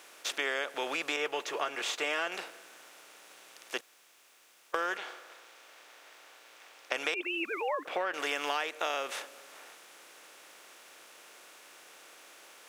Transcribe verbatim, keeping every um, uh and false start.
Spirit, will we be able to understand the word? And maybe even more importantly, in light of